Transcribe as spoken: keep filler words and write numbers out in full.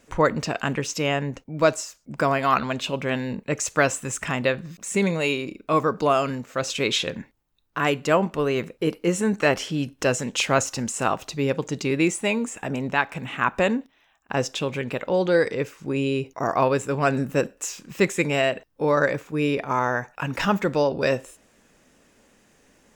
important to understand what's going on when children express this kind of seemingly overblown frustration. I don't believe it isn't that he doesn't trust himself to be able to do these things. I mean, that can happen as children get older if we are always the one that's fixing it, or if we are uncomfortable with